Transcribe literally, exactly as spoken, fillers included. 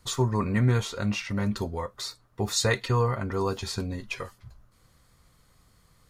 He also wrote numerous instrumental works, both secular and religious in nature.